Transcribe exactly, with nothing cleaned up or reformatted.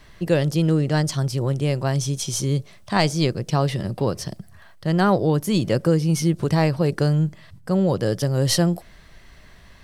一个人进入一段长期稳定的关系，其实他还是有个挑选的过程。对，那我自己的个性是不太会跟跟我的整个生活